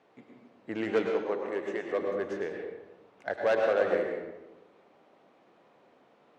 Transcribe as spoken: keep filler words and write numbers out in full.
illegal property अच्छी drug में से एक्वायर करा जाए